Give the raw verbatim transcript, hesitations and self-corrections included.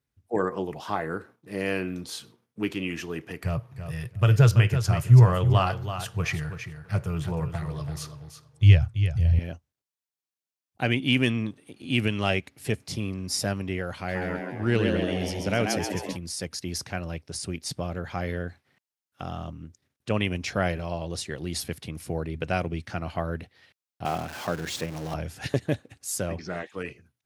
or a little higher, and we can usually pick up it, but it does make it tough. You are a lot squishier at those lower power levels. Yeah, yeah, yeah, yeah. I mean, even even like fifteen seventy or higher, really, really easy. But I would say fifteen sixty is kind of like the sweet spot or higher. Um, don't even try at all unless you're at least fifteen forty, but that'll be kind of hard, uh, harder staying alive. So exactly.